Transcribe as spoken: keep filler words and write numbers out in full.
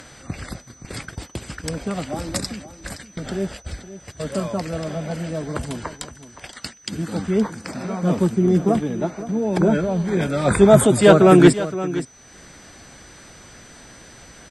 N-a fost nimic, da? Nu, nu, era bine, da. Sunați soția că l-am găsit.